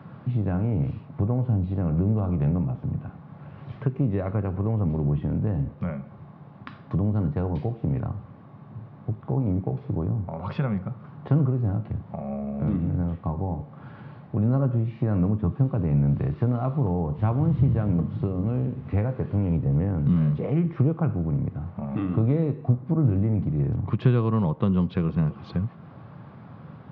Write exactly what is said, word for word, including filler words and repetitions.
시장이 부동산 시장을 능가하게 된 건 맞습니다. 특히 이제 아까 제가 부동산 물어보시는데 네. 부동산은 제가 보면 꼭지입니다. 꼭, 꼭 이미 꼭지고요. 어, 확실합니까? 저는 그렇게 생각해요. 어... 그렇게 생각하고 우리나라 주식시장 너무 저평가되어 있는데 저는 앞으로 자본시장 육성을 제가 대통령이 되면 음. 제일 주력할 부분입니다. 음. 그게 국부를 늘리는 길이에요. 구체적으로는 어떤 정책을 생각하세요?